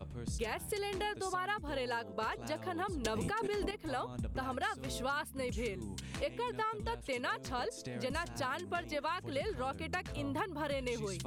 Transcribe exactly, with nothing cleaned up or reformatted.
Gas cylinder दोबारा भरेलाक बाद जखन हम नवका बिल देखलहुँ तऽ हमरा विश्वास नहि भेल। एकर दाम तऽ तेना छल जेना चान पर जेबाक लेल रॉकेटक ईंधन भरेने होइ।